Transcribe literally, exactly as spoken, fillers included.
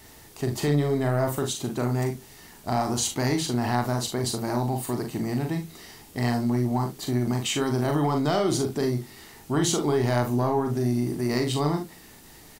continuing their efforts to donate uh, the space and to have that space available for the community. And we want to make sure that everyone knows that they recently have lowered the, the age limit.